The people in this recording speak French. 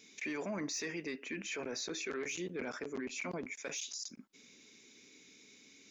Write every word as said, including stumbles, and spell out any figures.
Suivront une série d'études sur la sociologie de la Révolution et du fascisme.